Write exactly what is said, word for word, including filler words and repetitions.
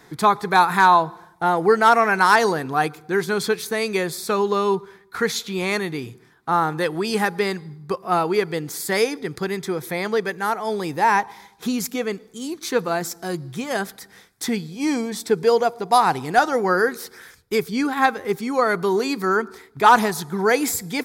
We talked about how uh, we're not on an island. Like, there's no such thing as solo Christianity. Um, that we have been uh, we have been saved and put into a family, but not only that, He's given each of us a gift to use to build up the body. In other words, if you have if you are a believer, God has grace gifted